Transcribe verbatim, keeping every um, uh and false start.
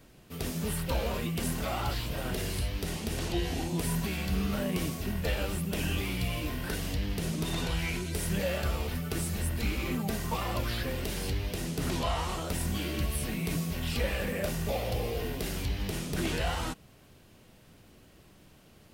Пустой и страшной пустынной бездны лик. Мы след звезды упавшей, глазницы черепов. Гля